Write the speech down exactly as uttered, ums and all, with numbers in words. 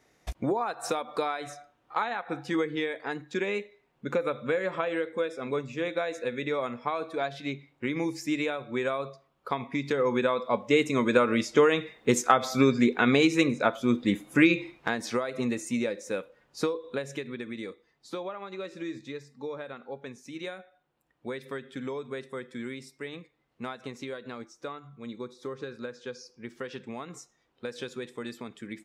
What's up guys, iAppleTuber here, and today, because of very high requests, I'm going to show you guys a video on how to actually remove Cydia without computer or without updating or without restoring. It's absolutely amazing, it's absolutely free, and it's right in the Cydia itself. So let's get with the video. So what I want you guys to do is just go ahead and open Cydia, wait for it to load, wait for it to respring. Now you can see right now it's done. When you go to sources, let's just refresh it once. Let's just wait for this one to refresh.